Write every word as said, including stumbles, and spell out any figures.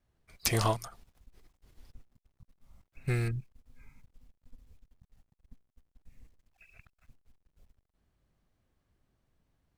挺好的。嗯